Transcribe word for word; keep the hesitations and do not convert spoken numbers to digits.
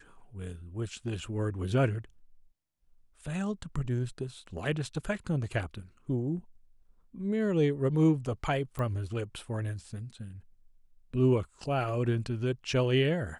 with which this word was uttered, failed to produce the slightest effect on the captain, who merely removed the pipe from his lips for an instant and blew a cloud into the chilly air.